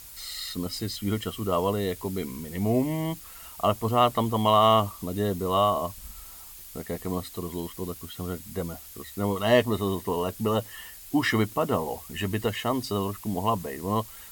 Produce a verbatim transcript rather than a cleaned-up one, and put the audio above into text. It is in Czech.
jsme si svýho času dávali jakoby minimum, ale pořád tam ta malá naděje byla a tak jakmile se to rozloustlo, tak už jsem řekl, jdeme. Prostě, nebo ne, jakmile se to rozloustlo, ale jakmile už vypadalo, že by ta šance trošku mohla být. Ono